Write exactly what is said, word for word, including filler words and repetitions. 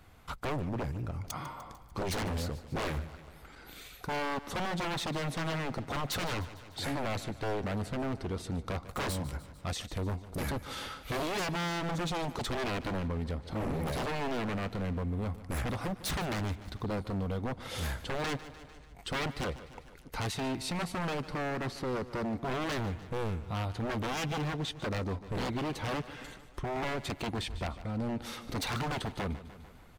가까운 인물이 아닌가. 아, 그렇죠. 네. 그 손흥정 시즌 선행 그 방천여 싱글 나왔을 때 많이 설명을 드렸으니까 그렇습니다. 어, 아실 테고. 네. 이 앨범은 사실 그 전에 나왔던 앨범이죠. 자동문이 앨범 나왔던 앨범이고요. 네. 저도 한참 많이 듣고 다녔던 노래고 네. 정말 저한테 다시 싱어송라이터로서의 어떤 온라인을 음. 아 정말 내 얘기를 하고 싶다 나도 내 얘기를 잘 불러 제끼고 싶다라는 어떤 자극을 줬던